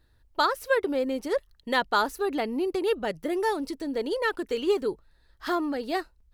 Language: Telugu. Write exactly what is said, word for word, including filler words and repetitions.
పాస్వర్డ్ మేనేజర్ నా పాస్వర్డ్లన్నింటినీ భద్రంగా ఉంచుతుందని నాకు తెలియదు. హమ్మయ్య!